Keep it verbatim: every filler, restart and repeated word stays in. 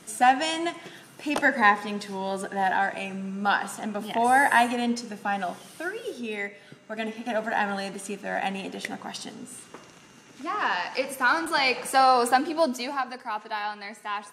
Seven paper crafting tools that are a must. And before yes. I get into the final three here, we're gonna kick it over to Emily to see if there are any additional questions. Yeah, it sounds like, so some people do have the Crop-A-Dial in their stash.